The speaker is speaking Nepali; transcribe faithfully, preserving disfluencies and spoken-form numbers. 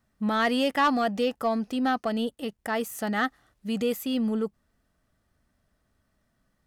मारिएकामध्ये कम्तीमा पनि एक्काइसजना विदेशी मुलुक